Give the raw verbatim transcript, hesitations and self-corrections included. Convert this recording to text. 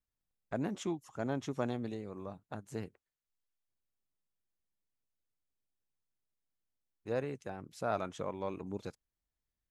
خلينا نشوف خلينا نشوف هنعمل ايه، والله هتزهق. يا ريت يا عم، سهل ان شاء الله الامور